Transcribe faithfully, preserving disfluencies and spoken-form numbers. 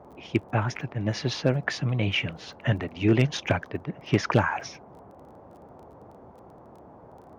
He passed the necessary examinations and duly instructed his class.